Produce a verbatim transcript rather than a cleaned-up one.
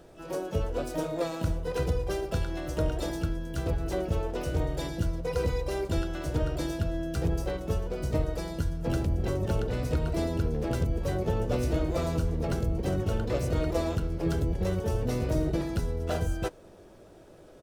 Lass me voir.